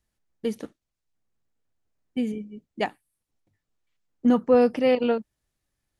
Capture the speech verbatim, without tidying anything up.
Listo. Sí, sí, sí. Ya. No puedo creerlo.